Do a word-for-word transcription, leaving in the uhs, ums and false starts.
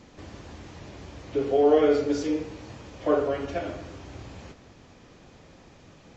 Devorah is missing part of her antenna.